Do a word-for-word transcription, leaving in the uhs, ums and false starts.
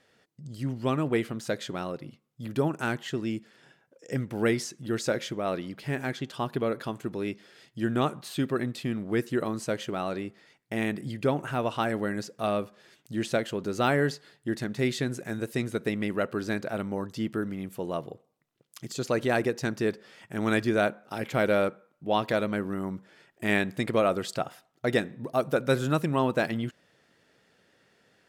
you run away from sexuality. You don't actually embrace your sexuality. You can't actually talk about it comfortably. You're not super in tune with your own sexuality, and you don't have a high awareness of your sexual desires, your temptations, and the things that they may represent at a more deeper, meaningful level. It's just like, yeah, I get tempted, and when I do that, I try to walk out of my room and think about other stuff. Again, uh, th- there's nothing wrong with that, and you